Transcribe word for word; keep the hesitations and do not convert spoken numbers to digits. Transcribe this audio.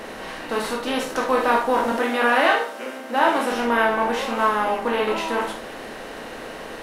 То есть вот есть какой-то аккорд, например, АМ, да, мы зажимаем обычно на укулеле четвертую